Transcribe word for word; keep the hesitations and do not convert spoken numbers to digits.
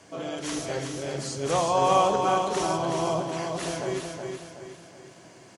اصرار مکن